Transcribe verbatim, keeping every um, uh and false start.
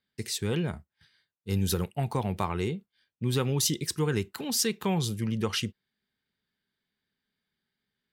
sexuelle, et nous allons encore en parler. Nous avons aussi exploré les conséquences du leadership